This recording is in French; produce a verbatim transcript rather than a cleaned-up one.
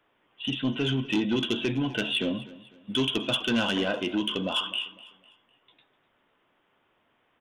S'y sont ajoutés d'autres segmentations, d'autres partenariats et d'autres marques.